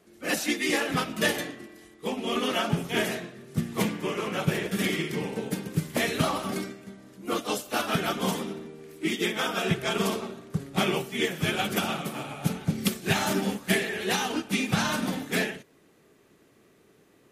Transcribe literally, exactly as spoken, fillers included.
Presidía el mantel con olor a mujer, con corona de trigo. El horno tostaba el amor y llegaba el calor a los pies de la cama. La mujer, la última mujer.